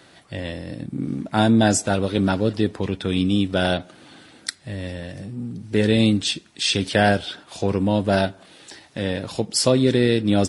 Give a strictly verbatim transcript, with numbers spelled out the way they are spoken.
اهم از در واقع مواد پروتئینی و برنج، شکر، خرما و خب سایر نیاز